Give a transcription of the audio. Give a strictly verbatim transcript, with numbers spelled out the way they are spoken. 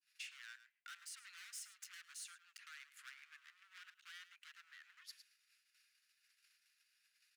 And I'm assuming all seats have a certain time frame, and then you want to plan to get them in. There's